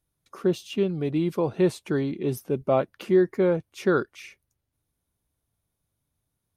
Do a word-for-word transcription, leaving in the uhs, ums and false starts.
Christian medieval history is the Botkyrka church.